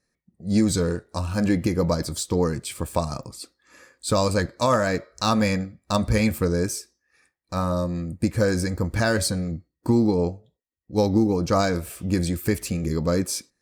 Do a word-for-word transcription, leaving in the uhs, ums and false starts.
user one hundred gigabytes of storage for files. So I was like, all right, I'm in, I'm paying for this. Um, because in comparison, Google, well, Google Drive gives you fifteen gigabytes